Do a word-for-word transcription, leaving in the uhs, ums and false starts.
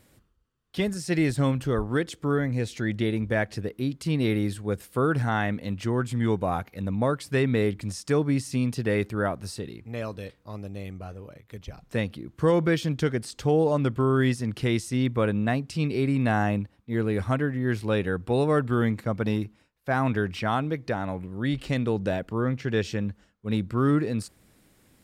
Kansas City is home to a rich brewing history dating back to the eighteen eighties with Ferdheim and George Muehlbach, and the marks they made can still be seen today throughout the city. Nailed it on the name, by the way. Good job. Thank you. Prohibition took its toll on the breweries in K C, but in nineteen eighty-nine, nearly one hundred years later, Boulevard Brewing Company founder John McDonald rekindled that brewing tradition when he brewed and